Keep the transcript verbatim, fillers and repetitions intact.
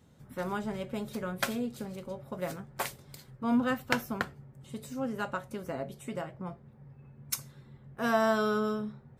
Enfin, moi, j'en ai plein qui l'ont fait et qui ont des gros problèmes. Hein. Bon, bref, passons. Je fais toujours des apartés, vous avez l'habitude avec moi. Euh,